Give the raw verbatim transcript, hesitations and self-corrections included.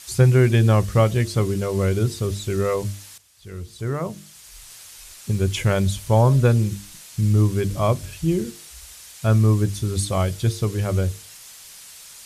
center it in our project so we know where it is. So zero, zero, zero. In the transform, then move it up here and move it to the side, just so we have a